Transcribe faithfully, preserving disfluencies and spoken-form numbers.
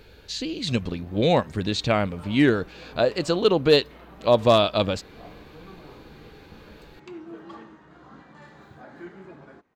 seasonably warm for this time of year. Uh, it's a little bit of a, of a